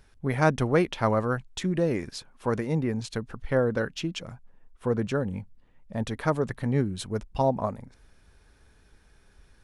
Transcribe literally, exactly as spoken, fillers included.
We had to wait, however, two days for the Indians to prepare their chicha for the journey and to cover the canoes with palm awnings.